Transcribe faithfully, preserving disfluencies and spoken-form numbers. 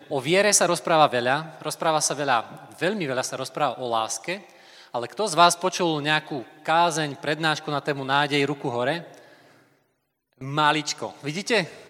O viere sa rozpráva veľa, rozpráva sa veľa, veľmi veľa sa rozpráva o láske, ale kto z vás počul nejakú kázeň, prednášku na tému nádej, ruku hore? Maličko. Vidíte?